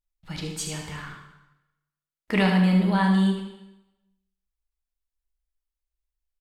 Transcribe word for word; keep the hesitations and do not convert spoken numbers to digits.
버릴지어다. 그러하면 왕이